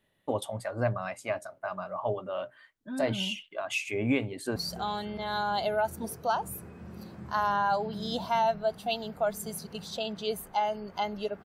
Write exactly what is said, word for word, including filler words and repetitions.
我从小是在马来西亚长大嘛，然后我的在学、嗯、学院也是 on uh, Erasmus Plus. Uh, we have uh, training courses with exchanges and and Europe.